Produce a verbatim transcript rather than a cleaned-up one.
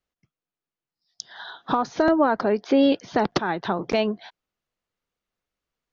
學生話佢知石排頭徑